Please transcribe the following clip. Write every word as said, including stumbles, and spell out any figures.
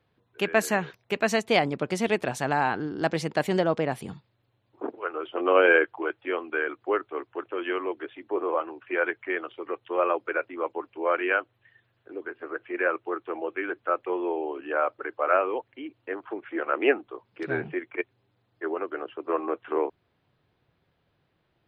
¿Qué pasa ¿Qué pasa este año? ¿Por qué se retrasa la, la presentación de la operación? Bueno, eso no es cuestión del puerto. El puerto, yo lo que sí puedo anunciar es que nosotros toda la operativa portuaria, en lo que se refiere al puerto de Motril, está todo ya preparado y en funcionamiento. Quiere sí. decir que, que bueno que nosotros nuestro